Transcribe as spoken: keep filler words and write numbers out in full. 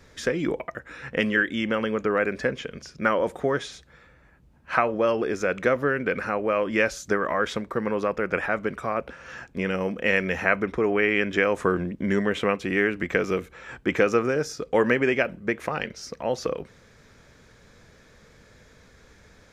say you are, and you're emailing with the right intentions. Now, of course, how well is that governed, and how well, yes, there are some criminals out there that have been caught, you know, and have been put away in jail for numerous amounts of years because of because of this, or maybe they got big fines also.